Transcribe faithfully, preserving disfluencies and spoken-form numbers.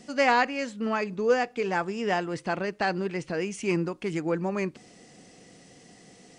De Aries, no hay duda que la vida lo está retando y le está diciendo que llegó el momento